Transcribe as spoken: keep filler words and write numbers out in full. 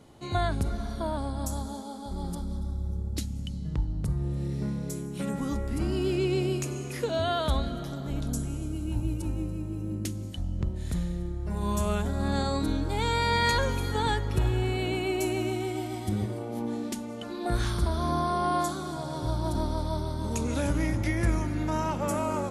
My heart, it will be completely, or I'll never give my heart. Oh, let me give my heart.